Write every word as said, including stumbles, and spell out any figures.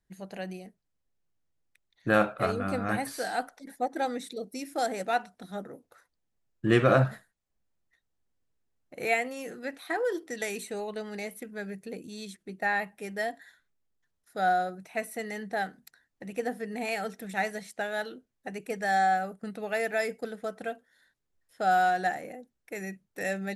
الفترة دي يعني. لا يعني انا يمكن بحس عكس. اكتر فترة مش لطيفة هي بعد التخرج. ليه بقى؟ يعني بتحاول تلاقي شغل مناسب ما بتلاقيش بتاع كده، فبتحس ان انت بعد كده في النهاية قلت مش عايزة اشتغل بعد كده، كنت بغير رأيي كل فترة. فلا يعني كانت